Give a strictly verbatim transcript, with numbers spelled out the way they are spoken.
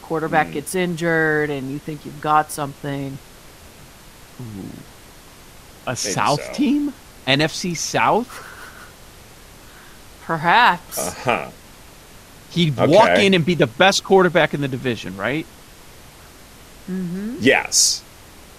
quarterback mm. gets injured and you think you've got something. Ooh. A Maybe South so. team? N F C South? Perhaps. Uh-huh. He'd okay. walk in and be the best quarterback in the division, right? Mm-hmm. Yes.